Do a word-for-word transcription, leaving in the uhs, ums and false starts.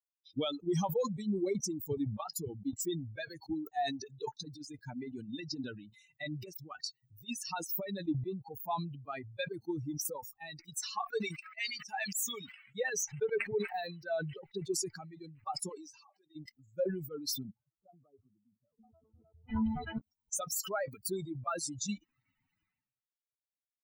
Well, we have all been waiting for the battle between Bebe Cool and Doctor Jose Chameleone, legendary. And guess what? This has finally been confirmed by Bebe Cool himself, and it's happening anytime soon. Yes, Bebe Cool and uh, Doctor Jose Chameleone battle is happening very, very soon. Stand by for the details. Subscribe to the Buzz U G